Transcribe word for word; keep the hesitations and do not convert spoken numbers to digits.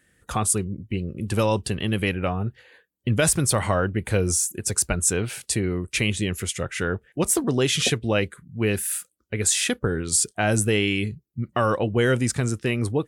constantly being developed and innovated on. Investments are hard because it's expensive to change the infrastructure. What's the relationship like with, I guess, shippers as they are aware of these kinds of things? What